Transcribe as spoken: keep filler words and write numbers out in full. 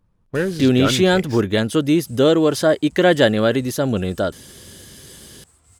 ट्युनिशियांत भुरग्यांचो दीस दर वर्सा इकरा जानेवारी दिसा मनयतात.